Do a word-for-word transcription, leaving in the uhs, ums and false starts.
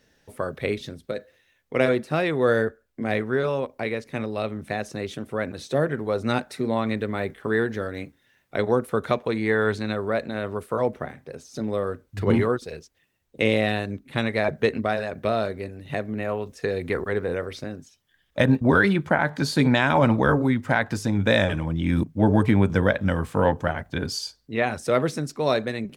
for our patients. But what I would tell you where my real, I guess, kind of love and fascination for retina started was not too long into my career journey. I worked for a couple of years in a retina referral practice, similar to mm-hmm. what yours is, and kind of got bitten by that bug and haven't been able to get rid of it ever since. And where are you practicing now, and where were you practicing then when you were working with the retina referral practice? Yeah, so ever since school, I've been in